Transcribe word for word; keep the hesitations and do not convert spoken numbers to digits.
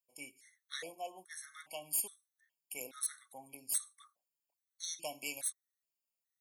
ti. Es un álbum que se llama Cansu, que es con Lil. También